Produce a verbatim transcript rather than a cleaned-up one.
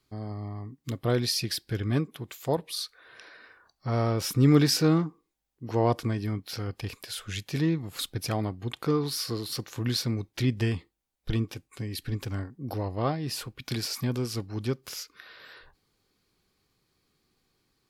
А, направили си експеримент от Forbes. А, снимали са главата на един от а, техните служители в специална будка. Сътворили са му три Д принтед, изпринтена глава и се опитали с нея да заблудят